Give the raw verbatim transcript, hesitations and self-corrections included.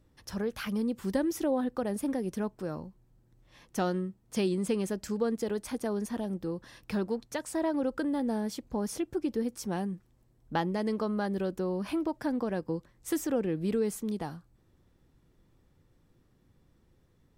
저를 당연히 부담스러워할 거란 생각이 들었고요. 전 제 인생에서 두 번째로 찾아온 사랑도 결국 짝사랑으로 끝나나 싶어 슬프기도 했지만 만나는 것만으로도 행복한 거라고 스스로를 위로했습니다.